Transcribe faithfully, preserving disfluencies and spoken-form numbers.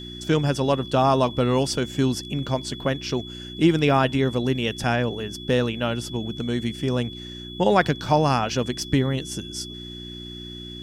This film has a lot of dialogue, but it also feels inconsequential. Even the idea of a linear tale is barely noticeable, with the movie feeling more like a collage of experiences.